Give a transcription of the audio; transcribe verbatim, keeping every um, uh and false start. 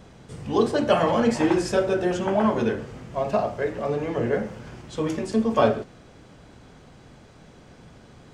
Looks like the harmonic series, except that there's no one over there on top, right, on the numerator. So we can simplify this.